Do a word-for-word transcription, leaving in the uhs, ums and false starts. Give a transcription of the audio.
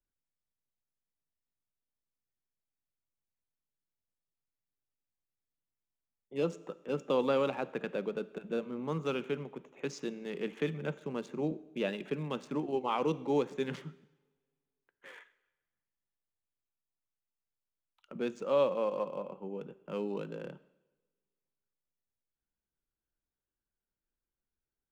يا اسطى يا اسطى والله ولا حتى كانت اجودات. ده من منظر الفيلم كنت تحس ان الفيلم نفسه مسروق، يعني فيلم مسروق ومعروض جوه السينما. بس اه اه اه اه هو ده هو ده.